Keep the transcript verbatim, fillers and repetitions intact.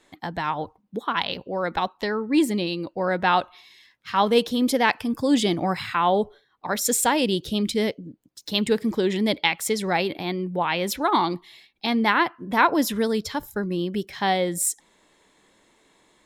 about why, or about their reasoning, or about how they came to that conclusion, or how our society came to came to a conclusion that X is right and Y is wrong. And that that was really tough for me because